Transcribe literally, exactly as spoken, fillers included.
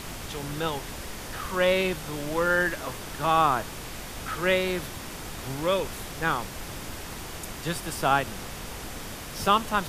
spiritual milk. Crave the Word of God. Crave growth. Now, just a side note. Sometimes